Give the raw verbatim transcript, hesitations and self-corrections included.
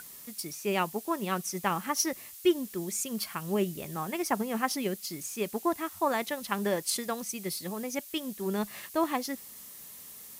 是止泻药，不过你要知道它是病毒性肠胃炎哦。那个小朋友他是有止泻，不过他后来正常的吃东西的时候，那些病毒呢都还是